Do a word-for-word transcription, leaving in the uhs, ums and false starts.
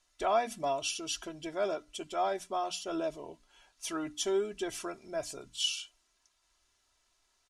Dive masters can develop to dive master level through two different methods.